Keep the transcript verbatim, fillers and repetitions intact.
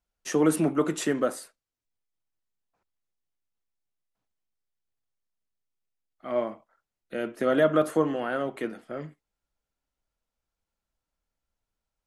شغل اسمه بلوك تشين بس. اه. آه، بتبقى ليها بلاتفورم معينة وكده، فاهم.